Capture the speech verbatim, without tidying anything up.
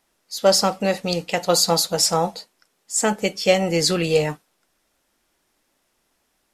soixante-neuf mille quatre cent soixante Saint-Étienne-des-Oullières